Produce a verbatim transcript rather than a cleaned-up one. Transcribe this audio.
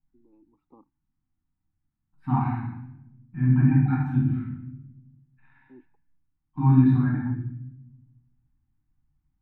المشترك. صح. انت كده واحد صفر. قشطة. قول لي سؤال.